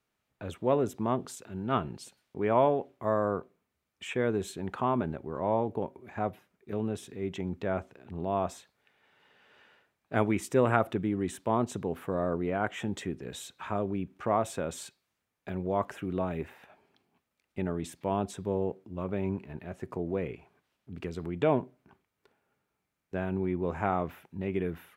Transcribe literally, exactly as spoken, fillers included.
as well as monks and nuns. We all are share this in common, that we're all go, have illness, aging, death, and loss. And we still have to be responsible for our reaction to this, how we process and walk through life in a responsible, loving, and ethical way. Because if we don't, then we will have negative